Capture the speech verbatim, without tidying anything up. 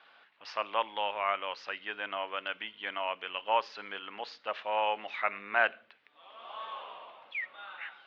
وصلى الله على سيدنا ونبينا بالقاسم المصطفى محمد